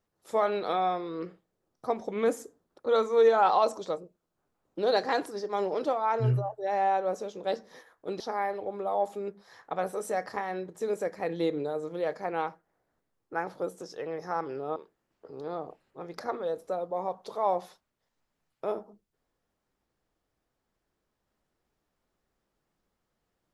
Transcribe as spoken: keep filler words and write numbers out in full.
von ähm, Kompromiss oder so, ja, ausgeschlossen. Ne, da kannst du dich immer nur unterordnen und Ja. sagen, ja, ja, ja, du hast ja schon recht und Schein rumlaufen. Aber das ist ja kein, Beziehung ist ja kein Leben, ne? Also will ja keiner langfristig irgendwie haben, ne? Ja, und wie kamen wir jetzt da überhaupt drauf? Äh,